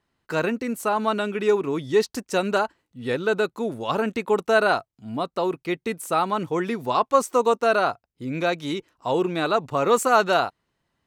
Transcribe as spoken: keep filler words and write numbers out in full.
ಕರೆಂಟಿನ್ ಸಾಮಾನ್ ಅಂಗ್ಡಿಯವ್ರು ಎಷ್ಟ್ ಛಂದ ಯಲ್ಲದಕ್ಕೂ ವಾರಂಟಿ ಕೊಡ್ತಾರ ಮತ್ ಅವ್ರ್ ಕೆಟ್ಟಿದ್ ಸಾಮಾನ್ ಹೊಳ್ಳಿ ವಾಪಾಸ್ ತೊಗೊತಾರ ಹಿಂಗಾಗಿ ಅವ್ರ್ ಮ್ಯಾಲ ಭರೋಸಾ ಅದ.